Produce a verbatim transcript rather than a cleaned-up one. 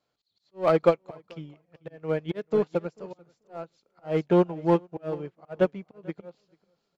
So I got cocky. And then when year two semester one starts, I don't work well with other people because